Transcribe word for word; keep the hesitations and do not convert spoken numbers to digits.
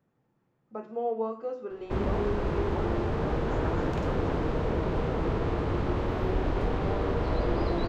But more workers were laid off.